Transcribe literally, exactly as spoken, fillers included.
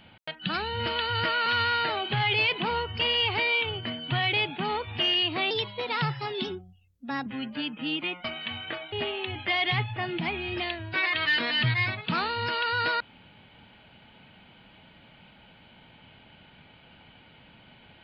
हाँ, बड़े धोखे हैं, बड़े धोखे हैं इस राह में। बाबूजी धीरे जरा संभलना।